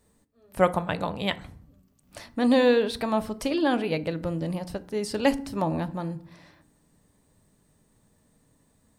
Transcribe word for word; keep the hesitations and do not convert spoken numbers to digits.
för att komma igång igen. Men hur ska man få till en regelbundenhet? För att det är så lätt för många att man